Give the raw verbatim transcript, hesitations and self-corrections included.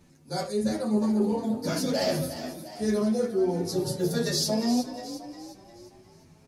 Quand je lève, je fais des sons